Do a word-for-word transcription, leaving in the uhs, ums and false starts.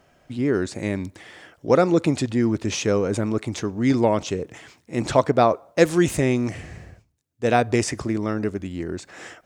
years. And what I'm looking to do with this show is I'm looking to relaunch it and talk about everything that I basically learned over the years,